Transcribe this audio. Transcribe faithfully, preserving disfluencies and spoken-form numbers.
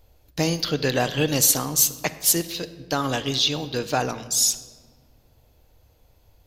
Peintre de la Renaissance actif dans la région de Valence.